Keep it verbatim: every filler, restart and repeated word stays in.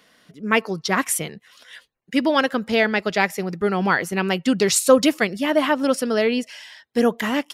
Michael Jackson. People want to compare Michael Jackson with Bruno Mars. And I'm like, dude, they're so different. Yeah, they have little similarities, pero cada